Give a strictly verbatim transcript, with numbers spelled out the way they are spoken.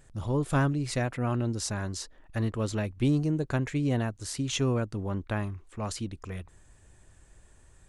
The whole family sat around on the sands, and it was like being in the country and at the seashore at the one time, Flossie declared.